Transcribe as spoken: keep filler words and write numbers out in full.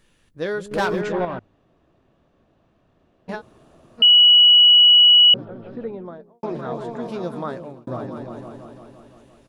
There's Captain Tron. Sitting in my own house, drinking of my own right.